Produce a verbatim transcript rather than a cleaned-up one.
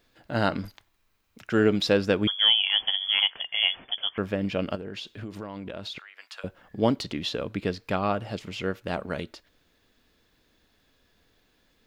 Um, Grudem says that we revenge on others who've wronged us, or even to want to do so, because God has reserved that right.